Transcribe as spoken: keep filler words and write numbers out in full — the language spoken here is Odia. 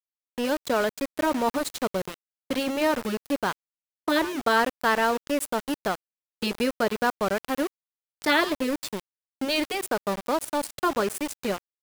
ଜାତୀୟ ଚଳଚ୍ଚିତ୍ର ମହୋତ୍ସବରେ ପ୍ରିମିୟର ହୋଇଥିବା ଫନ୍ ବାର୍ କାରାଓକେ ସହିତ ଡେବ୍ୟୁ କରିବା ପରଠାରୁ ଚାଲ୍ ହେଉଛି ନିର୍ଦ୍ଦେଶକଙ୍କ ଷଷ୍ଠ ବୈଶିଷ୍ଟ୍ୟ।